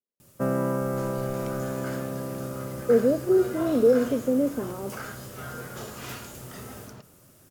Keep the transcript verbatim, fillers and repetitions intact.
我觉得他们可能很多人是真的想要